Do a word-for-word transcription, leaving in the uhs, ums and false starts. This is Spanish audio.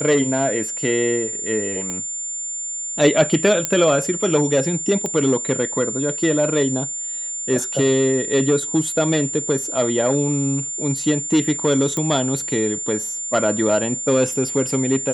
Reina, es que eh, ay, aquí te, te lo voy a decir, pues lo jugué hace un tiempo, pero lo que recuerdo yo aquí de la Reina es que ellos justamente, pues había un, un científico de los humanos que, pues para ayudar en todo este esfuerzo militar,